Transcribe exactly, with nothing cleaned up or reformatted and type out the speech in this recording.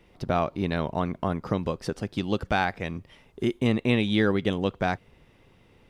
about, you know, on, on Chromebooks. It's like you look back and in, in a year, we're going to look back